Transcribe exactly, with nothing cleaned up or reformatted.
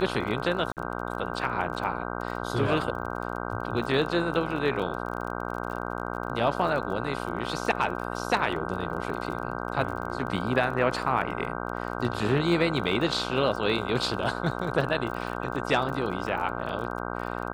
这个水平真的很很差很差，就是很，我觉得真的都是那种，你要放在国内属于是下下游的那种水平，它就比一般的要差一点，就只是因为你没得吃了，所以你就只能在那里将就一下，然后